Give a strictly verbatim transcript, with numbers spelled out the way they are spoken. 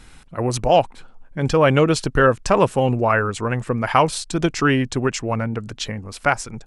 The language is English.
I was balked, until I noticed a pair of telephone wires running from the house to the tree to which one end of the chain was fastened.